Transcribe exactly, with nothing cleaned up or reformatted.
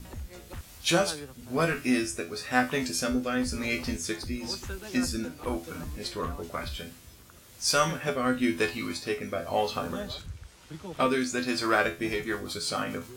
Just what it is that was happening to Semmelweis in the eighteen sixties is an open historical question. Some have argued that he was taken by Alzheimer's, others that his erratic behavior was a sign of